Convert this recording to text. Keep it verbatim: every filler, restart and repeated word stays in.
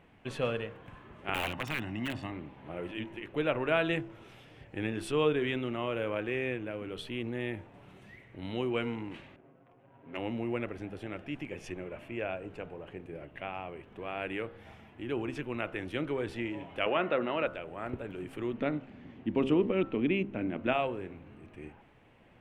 El Sodre. Ah, lo que pasa es que los niños son maravillosos. Escuelas rurales, en el Sodre, viendo una obra de ballet, El Lago de los Cisnes, un muy buen, una muy buena presentación artística, escenografía hecha por la gente de acá, vestuario, y los gurises con una atención que voy a decir, te aguantan una hora, te aguantan, lo disfrutan, y por supuesto gritan, aplauden. Este,